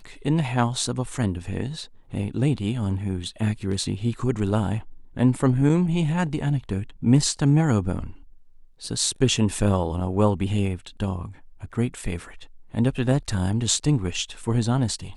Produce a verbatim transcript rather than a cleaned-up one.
in the house of a friend of his, a lady on whose accuracy he could rely, and from whom he had the anecdote, Mister Marrowbone. Suspicion fell on a well-behaved dog, a great favorite, and up to that time distinguished for his honesty.